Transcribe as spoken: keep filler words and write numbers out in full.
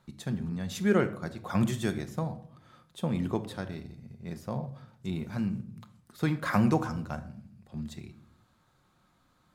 이천육 년 십일월까지 광주 지역에서 총 일곱 차례에서 이 한 소위 강도 강간 범죄